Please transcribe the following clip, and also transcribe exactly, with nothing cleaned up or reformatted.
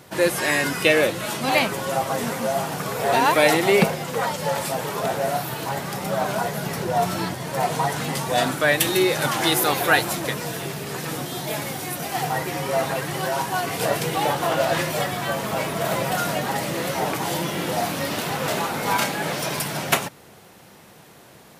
Lettuce and carrot. Boleh. And finally, and finally a piece of fried chicken.